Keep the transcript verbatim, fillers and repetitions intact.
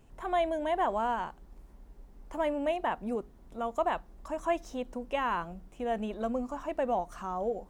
ทำไมมึงไม่แบบว่าทำไมมึงไม่แบบหยุดเราก็แบบค่อยๆคิดทุกอย่างทีละนิดแล้วมึงค่อยๆไปบอกเขา